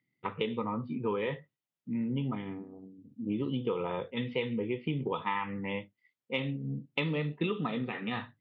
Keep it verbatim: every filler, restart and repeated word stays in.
À, thì em có nói với chị rồi ấy. Ừm, nhưng mà ví dụ như, kiểu là, em xem mấy cái phim của Hàn nè, em em em cái lúc mà em rảnh nha